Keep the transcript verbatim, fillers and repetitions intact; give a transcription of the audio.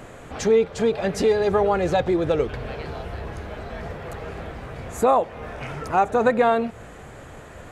tweak, tweak until everyone is happy with the look. So, after the gun,